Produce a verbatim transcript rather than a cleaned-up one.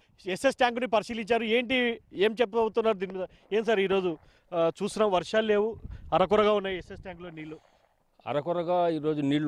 SS ట్యాంకుని పరిశీలించారు. ఏంటి ఏం చెప్పబోతున్నారు దీని మీద? ఏం సార్ ఈరోజు చూస్తున్నాం వర్షాలు లేవు, అరకొరగా ఉన్నాయి ఎస్ఎస్ ట్యాంకులో నీళ్లు, అరకొరగా ఈరోజు నీళ్లు